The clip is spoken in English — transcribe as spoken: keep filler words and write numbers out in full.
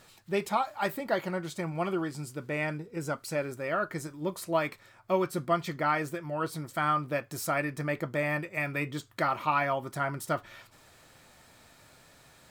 they talk. I think I can understand one of the reasons the band is upset as they are, because it looks like, oh, it's a bunch of guys that Morrison found that decided to make a band and they just got high all the time and stuff.